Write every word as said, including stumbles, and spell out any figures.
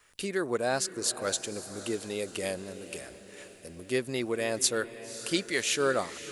Peter would ask this question of McGivney again and again, and McGivney would answer, "Keep your shirt on."